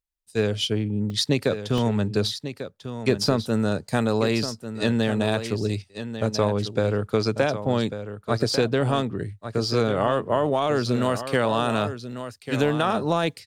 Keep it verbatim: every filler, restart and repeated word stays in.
fish, or you can sneak up fish, to them and just sneak up to them, get something that kind of lays in there naturally. In there that's naturally. Always better, because at that's that point, like I said, they're hungry. Because like uh, our our waters in North Carolina, they're not like